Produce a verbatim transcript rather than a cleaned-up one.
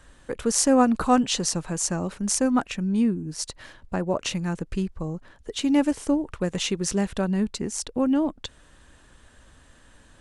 Margaret was so unconscious of herself and so much amused by watching other people that she never thought whether she was left unnoticed or not.